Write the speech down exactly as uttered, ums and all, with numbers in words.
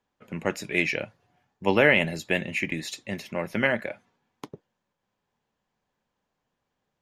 In parts of Asia, valerian has been introduced into North America.